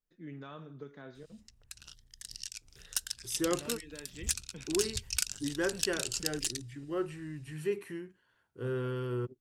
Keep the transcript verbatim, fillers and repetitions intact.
une arme d'occasion. C'est un peu... usagée. Oui, une âme qui a, qui a du moins du, du vécu. Euh,